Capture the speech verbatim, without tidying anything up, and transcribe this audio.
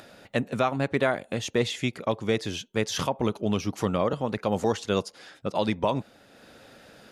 En waarom heb je daar specifiek ook wetens, wetenschappelijk onderzoek voor nodig? Want ik kan me voorstellen dat, dat al die banken